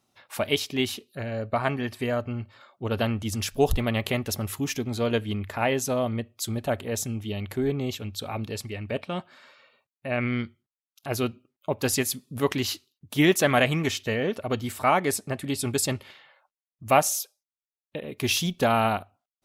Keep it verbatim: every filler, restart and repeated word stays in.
verächtlich äh, behandelt werden. Oder dann diesen Spruch, den man ja kennt, dass man frühstücken solle wie ein Kaiser, mit zu Mittagessen wie ein König und zu Abendessen wie ein Bettler. Ähm, also ob das jetzt wirklich gilt, sei mal dahingestellt. Aber die Frage ist natürlich so ein bisschen, was äh, geschieht da